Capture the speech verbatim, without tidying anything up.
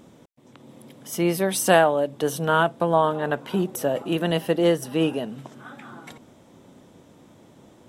Caesar salad does not belong on a pizza, even if it is vegan.